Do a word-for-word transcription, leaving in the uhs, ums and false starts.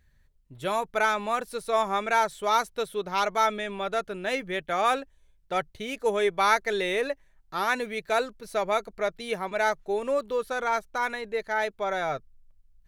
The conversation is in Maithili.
जँ परामर्शसँ हमरा स्वास्थ्य सुधारबामे मदति नहि भेटल तँ ठीक होयबाक लेल आन विकल्पसभक प्रति हमरा कोनो दोसर रस्ता नहि देखाय पड़त।